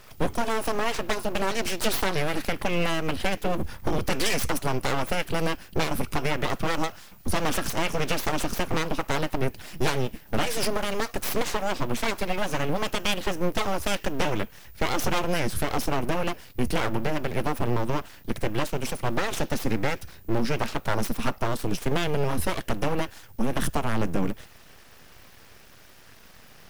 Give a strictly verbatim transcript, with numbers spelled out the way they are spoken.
وكل ثم يجب بن علي بجدير صالح، ولكن كل من حياته هو تدليس اصلا تاع وثائق لنا نعرف القضيه باطوارها. وثم شخص اخر يجلس على شخص ما عنده حتى علاقه بيت. يعني رئيس الجمهوريه الماضي تسمح روحه باش يعطي للوزراء اللي هما تابعين الحزب نتاعو وثائق الدوله في اسرار ناس وفي اسرار دوله يتلاعبوا بها، بالاضافه للموضوع الكتاب الاسود وشفنا برشا تسريبات موجوده حتى على صفحات التواصل الاجتماعي من وثائق الدوله، وهذا خطر على الدوله.